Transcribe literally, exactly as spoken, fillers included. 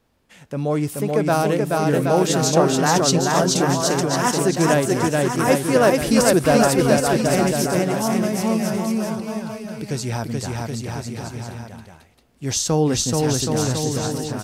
The more you think about it, your emotions start latching onto it. That's a good idea. I feel at peace with that idea. Because you haven't died. Your soul is